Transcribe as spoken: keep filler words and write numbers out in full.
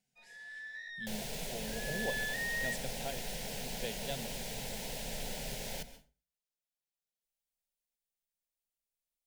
i två år. Ganska tajt i väggen.